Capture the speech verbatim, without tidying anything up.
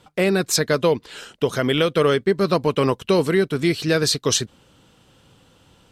ένα τοις εκατό, το χαμηλότερο επίπεδο από τον Οκτώβριο του δύο χιλιάδες είκοσι.